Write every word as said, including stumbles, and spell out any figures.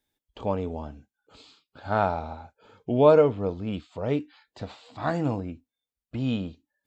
twenty-one. Ah, what a relief, right? To finally be